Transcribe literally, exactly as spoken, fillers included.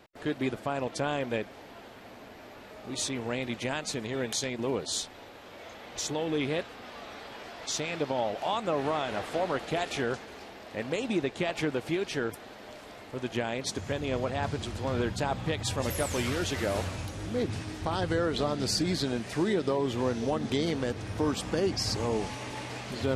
Could be the final time that we see Randy Johnson here in Saint Louis. Slowly hit. Sandoval on the run, a former catcher, and maybe the catcher of the future for the Giants, depending on what happens with one of their top picks from a couple of years ago. He made five errors on the season, and three of those were in one game at first base. So he's done